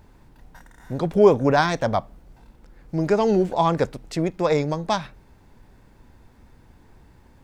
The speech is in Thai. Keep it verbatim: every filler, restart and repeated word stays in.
มึงก็พูดกับกูได้แต่แบบมึงก็ต้อง move on กับชีวิตตัวเองบ้างป่ะ